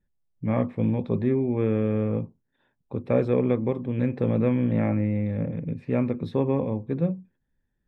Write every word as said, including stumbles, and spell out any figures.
معاك في النقطة دي. وكنت عايز اقول لك برضو ان انت مادام يعني في عندك اصابة او كده،